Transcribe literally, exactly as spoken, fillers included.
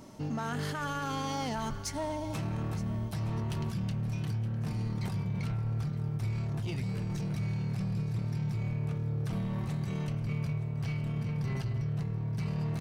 my high octane. Get it.